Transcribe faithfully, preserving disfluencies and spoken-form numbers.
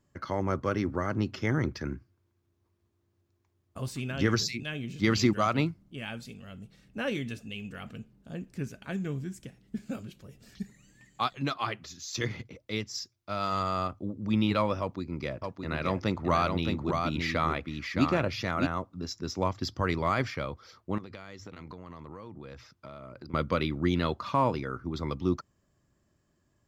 I call my buddy Rodney Carrington. Oh, see now. Do you ever just, see? Now you're just do you ever see dropping. Rodney? Yeah, I've seen Rodney. Now you're just name dropping because I, I know this guy. I'm just playing. uh, no, I it's uh we need all the help we can get, help we and, can I don't think Rodney, I don't think would Rodney be shy. Would be shy. We got to shout we, out this this Loftus Party live show. One of the guys that I'm going on the road with uh, is my buddy Reno Collier, who was on the Blue